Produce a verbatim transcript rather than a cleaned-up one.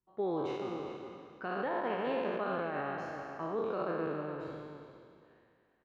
Почту. Когда-то ей это понравилось, а вот как обернулось.